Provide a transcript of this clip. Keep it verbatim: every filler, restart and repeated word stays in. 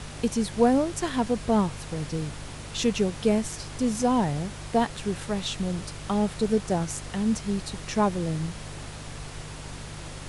It is well to have a bath ready, should your guest desire that refreshment after the dust and heat of travelling.